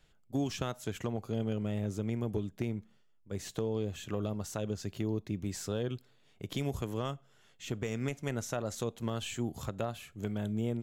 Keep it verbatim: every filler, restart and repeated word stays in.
גור שץ ושלמה קרמר מהיזמים הבולטים בהיסטוריה של עולם הסייבר סקיוריטי בישראל, הקימו חברה שבאמת מנסה לעשות משהו חדש ומעניין